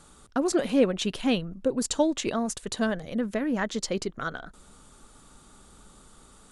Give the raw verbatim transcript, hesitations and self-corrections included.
I was not here when she came, but was told she asked for Turner in a very agitated manner.